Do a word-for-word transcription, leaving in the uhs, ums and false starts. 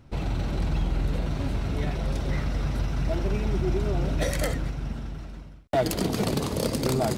Relax. Relax.